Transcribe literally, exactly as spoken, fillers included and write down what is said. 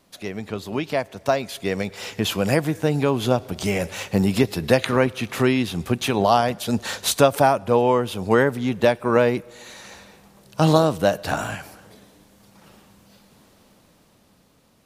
Thanksgiving, because the week after Thanksgiving is when everything goes up again and you get to decorate your trees and put your lights and stuff outdoors and wherever you decorate. I love that time.